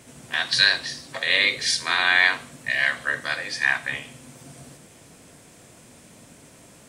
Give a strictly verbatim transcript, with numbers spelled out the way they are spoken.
That's it. Big smile. Everybody's happy.